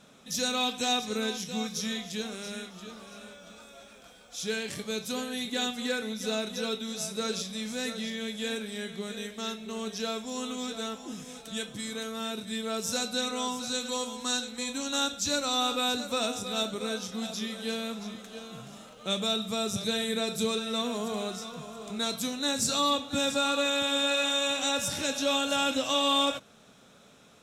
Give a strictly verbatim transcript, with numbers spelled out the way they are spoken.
چرا قبرش کوچیکه؟ شیخ به تو میگم یه روز هر جا دوست داشتی بگی و گریه کنی. من نوجوان بودم، یه پیرمردی وسط روزه گفت من میدونم چرا ابوالفضل قبرش کوچیکه. ابوالفضل غیرت الله نتونست آب ببره، از خجالت آب